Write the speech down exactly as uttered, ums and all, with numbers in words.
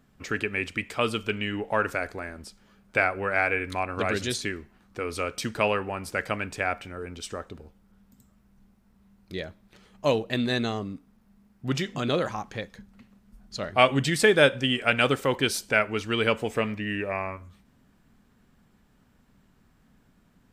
Trinket Mage because of the new artifact lands that were added in Modern Horizons two. Those uh, two-color ones that come in tapped and are indestructible. Yeah. Oh, and then um, would you another hot pick? Sorry. Uh, would you say that the another focus that was really helpful from the um,